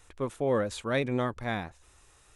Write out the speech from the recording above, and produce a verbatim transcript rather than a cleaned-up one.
before us right in our path.